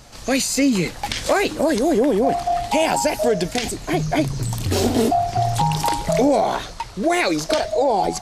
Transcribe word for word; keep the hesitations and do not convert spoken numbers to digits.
I see you. Oi, oi, oi, oi, oi. How's that for a defensive? Hey, hey. Oh, wow, he's got it. Oh, he's